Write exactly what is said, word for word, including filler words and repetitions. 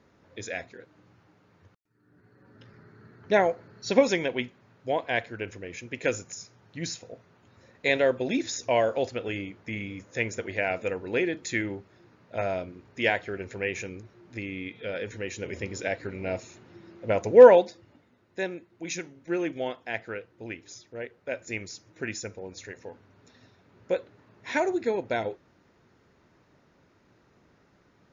is accurate. Now, supposing that we want accurate information because it's useful, and our beliefs are ultimately the things that we have that are related to um, the accurate information, the uh, information that we think is accurate enough about the world, then we should really want accurate beliefs, right? That seems pretty simple and straightforward. But how do we go about